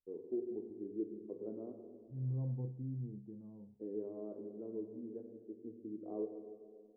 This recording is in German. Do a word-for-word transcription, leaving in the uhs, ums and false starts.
äh, hochmotorisierten Verbrenner. Im Lamborghini, genau. Äh, ja, in einem Lamborghini lässt es sich nicht so gut aus.